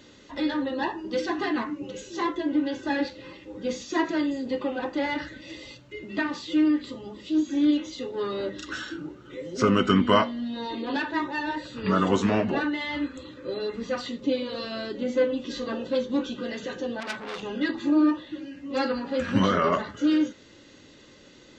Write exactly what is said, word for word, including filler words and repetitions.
énormément de Satan, des centaines de messages, des centaines de commentaires, d'insultes sur mon physique, sur euh, ça ne m'étonne pas. Mon, mon apparence, malheureusement, bon. Moi-même. Euh, vous insultez euh, des amis qui sont dans mon Facebook qui connaissent certainement la religion mieux que vous. Moi, dans mon Facebook, voilà. J'ai des artistes.